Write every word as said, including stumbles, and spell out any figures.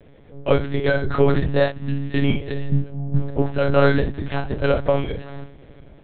Audio recording that deleted. Also, no, let the caterpillar fungus.